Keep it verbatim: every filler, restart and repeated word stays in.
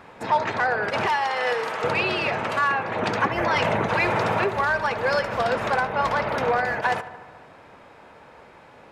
told her because we have, I mean, like, we, we were, like, really close, but I felt like we weren't as